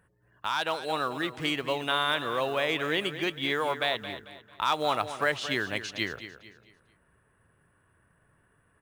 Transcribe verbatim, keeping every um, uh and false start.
I don't want a repeat of oh nine or oh eight or any good year or bad year. I want a fresh year next year.